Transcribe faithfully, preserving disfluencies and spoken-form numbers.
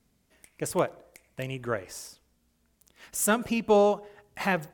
Guess what? They need grace. Some people have